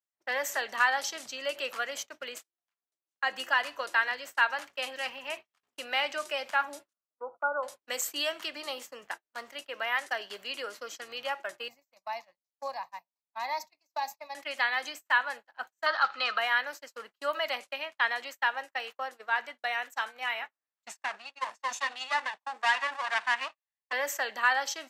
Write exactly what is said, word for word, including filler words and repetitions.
दरअसल धाराशिव जिले के एक वरिष्ठ पुलिस अधिकारी को तानाजी सावंत कह रहे हैं कि मैं जो कहता हूं वो करो, मैं सीएम की भी नहीं सुनता। मंत्री के बयान का ये वीडियो सोशल मीडिया पर तेजी से वायरल हो रहा है। महाराष्ट्र के स्वास्थ्य मंत्री तानाजी सावंत अक्सर अपने बयानों से सुर्खियों में रहते हैं। तानाजी सावंत का एक और विवादित बयान सामने आया, जिसका वीडियो सोशल मीडिया पर खूब वायरल हो रहा है। दरअसल धाराशिव